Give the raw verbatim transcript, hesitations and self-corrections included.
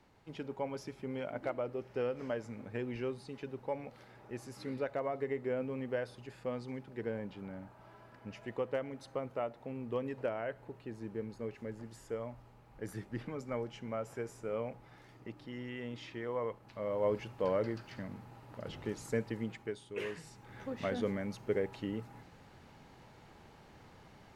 sentido como esse filme acaba adotando, mas religioso no sentido como esses filmes acabam agregando um universo de fãs muito grande, né? A gente ficou até muito espantado com Donnie Darko, que exibimos na última exibição, exibimos na última sessão e que encheu a, a, o auditório, tinha acho que cento e vinte pessoas, Puxa. mais ou menos por aqui.